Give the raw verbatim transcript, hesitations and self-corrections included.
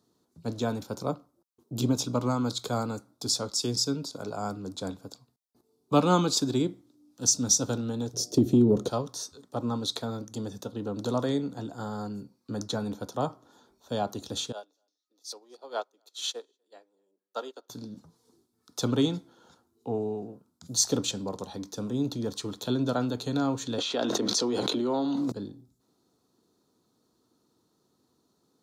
مجاني فترة. قيمة البرنامج كانت تسعة وتسعين سنت، الآن مجاني فترة. برنامج تدريب اسمه سفن مينت تي في وركاوت، البرنامج كانت قيمته تقريبا دولارين، الآن مجاني الفترة، فيعطيك الأشياء اللي تسويها ويعطيك الشيء يعني طريقة التمرين وديسكريبشن برضو حق التمرين. تقدر تشوف الكالندر عندك هنا وش الأشياء اللي تبي تسويها كل يوم بال